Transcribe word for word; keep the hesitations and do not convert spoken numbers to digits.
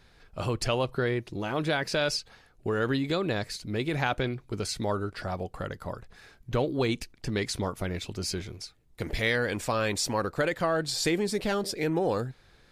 A hotel upgrade, lounge access, wherever you go next, make it happen with a Smarter Travel credit card. Don't wait to make smart financial decisions. Compare and find Smarter credit cards, savings accounts, and more